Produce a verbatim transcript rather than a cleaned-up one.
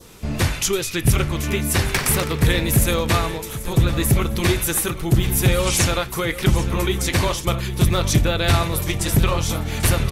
Čuješ li cvrkot ptice? Sad okreni se ovamo, pogledaj smrt u lice, srp ubice je ošar, ako je krvoproliće košmar, to znači da realnost biće stroža.